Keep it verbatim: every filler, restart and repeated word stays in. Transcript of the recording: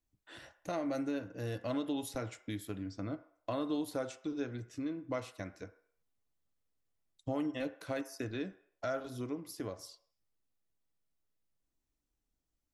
Tamam, ben de e, Anadolu Selçuklu'yu sorayım sana. Anadolu Selçuklu Devleti'nin başkenti. Konya, Kayseri, Erzurum, Sivas.